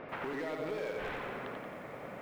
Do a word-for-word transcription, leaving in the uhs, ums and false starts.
We got this.